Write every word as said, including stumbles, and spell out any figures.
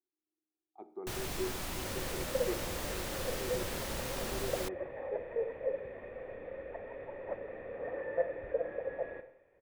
Actualmente